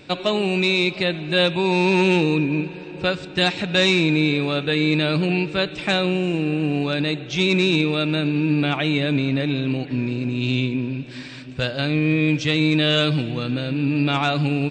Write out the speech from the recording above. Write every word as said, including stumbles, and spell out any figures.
قومي كذبون فافتح بيني وبينهم فتحا ونجني ومن معي من المؤمنين فأنجيناه ومن معه